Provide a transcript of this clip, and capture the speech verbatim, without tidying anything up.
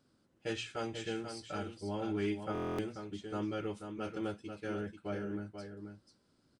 Hash functions are one-way functions with number of mathematical requirements.